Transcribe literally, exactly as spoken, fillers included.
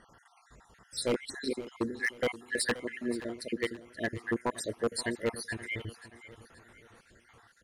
Services include database administration, consulting, and framework support centers and training.